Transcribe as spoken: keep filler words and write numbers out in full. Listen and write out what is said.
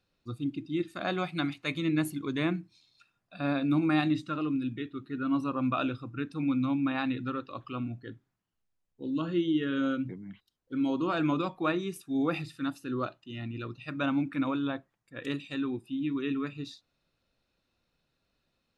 موظفين كتير، فقالوا إحنا محتاجين الناس القدام آه إن هم يعني يشتغلوا من البيت وكده، نظرا بقى لخبرتهم وإن هم يعني يقدروا يتأقلموا وكده. والله آه جميل. الموضوع الموضوع كويس ووحش في نفس الوقت. يعني لو تحب أنا ممكن أقول لك إيه الحلو فيه وإيه الوحش.